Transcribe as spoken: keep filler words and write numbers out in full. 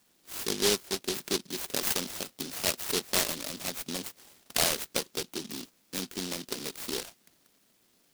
The well-focused group discussions have been held so far and enhancements are expected to be implemented next year.